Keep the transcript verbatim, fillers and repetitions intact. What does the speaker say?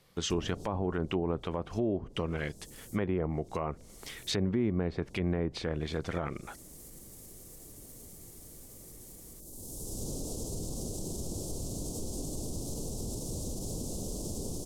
ja pahuuden tuulet ovat huuhtoneet median mukaan sen viimeisetkin neitseelliset rannat.